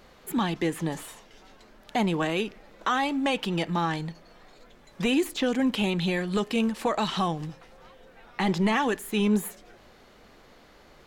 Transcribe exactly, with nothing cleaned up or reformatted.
It's my business. Anyway, I'm making it mine. These children came here looking for a home. And now it seems